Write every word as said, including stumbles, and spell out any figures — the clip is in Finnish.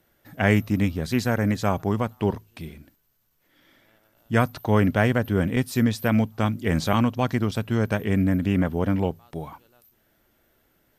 Äitini ja sisareni saapuivat Turkkiin. Jatkoin päivätyön etsimistä, mutta en saanut vakituista työtä ennen viime vuoden loppua.